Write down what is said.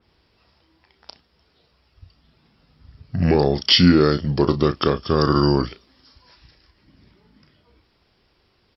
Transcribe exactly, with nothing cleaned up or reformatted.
Молчать, бардака король.